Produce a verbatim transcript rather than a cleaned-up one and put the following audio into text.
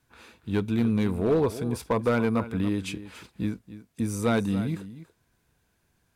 Ее длинные волосы не спадали на плечи, и, и сзади их